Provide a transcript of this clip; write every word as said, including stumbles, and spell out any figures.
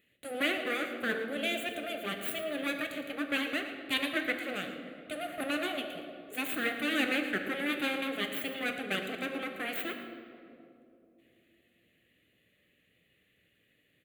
তোমাৰ বয়স কম বুলিয়ে যে তুমি ভেকচিন নোলোৱাকৈ থাকিব পাৰিবা তেনেকুৱা কথা নাই। তুমি শুনা নাই নেকি যে চৰকাৰে আমাৰ সকলোৰে কাৰণে ভেকচিন লোৱাটো বাধ্যতামূলক কৰিছে?